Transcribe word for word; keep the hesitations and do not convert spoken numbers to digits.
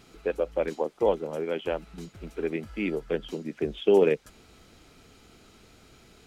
debba fare qualcosa, ma aveva già in preventivo, penso un difensore